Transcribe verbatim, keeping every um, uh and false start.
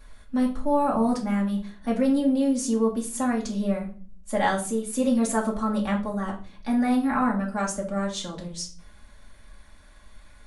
"My poor old mammy, I bring you news you will be sorry to hear," said Elsie, seating herself upon the ample lap, and laying her arm across the broad shoulders.